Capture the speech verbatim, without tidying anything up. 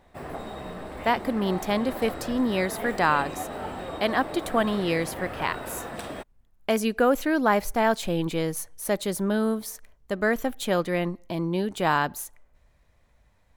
That could mean ten to fifteen years for dogs and up to twenty years for cats. As you go through lifestyle changes, such as moves, the birth of children, and new jobs,